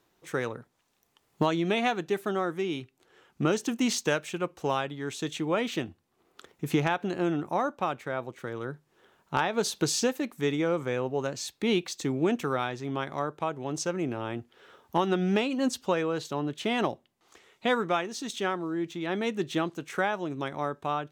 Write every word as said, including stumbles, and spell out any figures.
trailer. While you may have a different R V, most of these steps should apply to your situation. If you happen to own an R Pod travel trailer, I have a specific video available that speaks to winterizing my R Pod one seventy-nine on the maintenance playlist on the channel. Hey everybody, this is John Marucci. I made the jump to traveling with my R Pod